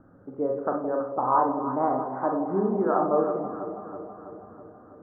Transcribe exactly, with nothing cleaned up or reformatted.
which is from your body meant, how to use your emotions